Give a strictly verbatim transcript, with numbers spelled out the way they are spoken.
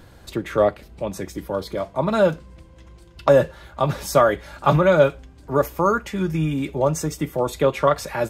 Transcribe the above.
Mister Truck one sixty-four scale. I'm gonna, uh, I'm sorry, I'm gonna refer to the one sixty-four scale trucks as